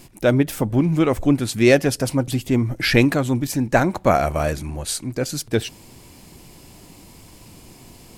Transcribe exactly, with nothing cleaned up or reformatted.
damit verbunden wird aufgrund des Wertes, dass man sich dem Schenker so ein bisschen dankbar erweisen muss. Und das ist das